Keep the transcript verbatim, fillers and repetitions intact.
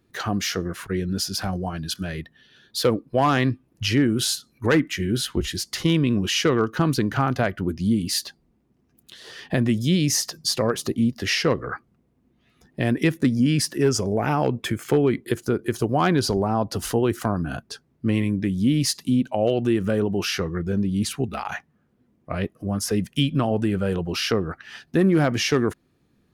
come sugar-free, and this is how wine is made. So wine juice, grape juice, which is teeming with sugar, comes in contact with yeast, and the yeast starts to eat the sugar. And if the yeast is allowed to fully, if the if the wine is allowed to fully ferment, meaning the yeast eat all the available sugar, then the yeast will die, right? Once they've eaten all the available sugar, then you have a sugar